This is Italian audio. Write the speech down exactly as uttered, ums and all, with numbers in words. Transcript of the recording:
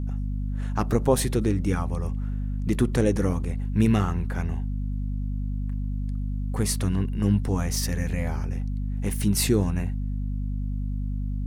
A proposito del diavolo, di tutte le droghe, mi mancano. Questo non, non può essere reale. È finzione?